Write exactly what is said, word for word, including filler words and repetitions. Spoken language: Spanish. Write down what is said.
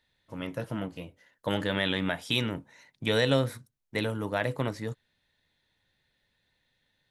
Comentas como que, como que me lo imagino. Yo de los, de los lugares conocidos